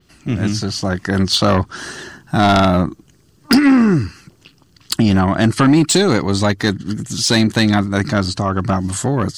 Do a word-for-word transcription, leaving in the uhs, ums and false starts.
Mm-hmm. It's just like, and so, uh, you know, and for me too, it was like a, the same thing I think I was talking about before. It's